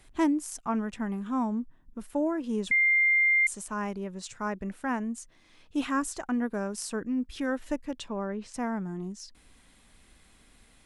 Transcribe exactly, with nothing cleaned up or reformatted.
Hence, on returning home, before he is the society of his tribe and friends, he has to undergo certain purificatory ceremonies.